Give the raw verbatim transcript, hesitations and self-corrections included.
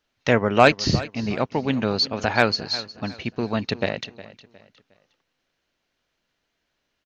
There were lights in the upper windows of the houses when people went to bed.